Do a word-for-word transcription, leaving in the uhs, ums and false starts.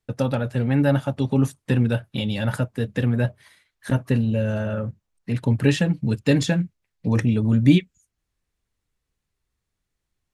بتاخده على ترمين، ده انا خدته كله في الترم ده. يعني انا خدت الترم ده، خدت الكompression والتنشن والبيم.